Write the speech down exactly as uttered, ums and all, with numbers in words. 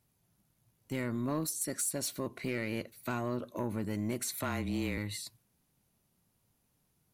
Their most successful period followed over the next five years.